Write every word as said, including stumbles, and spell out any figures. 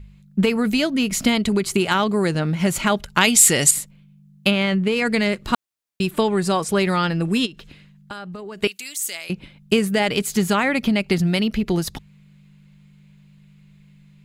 They revealed the extent to which the algorithm has helped ISIS, and they are going to publish the full results later on in the week. Uh, but what they do say is that its desire to connect as many people as possible